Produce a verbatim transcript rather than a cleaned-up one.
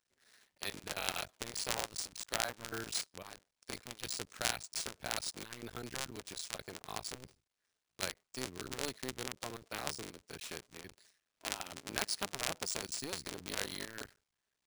And uh, thanks to all the subscribers. Well, I think we just surpassed, surpassed nine hundred, which is fucking awesome. Like, dude, we're really creeping up on one thousand with this shit, dude. Um, next couple of episodes, too, is going to be our year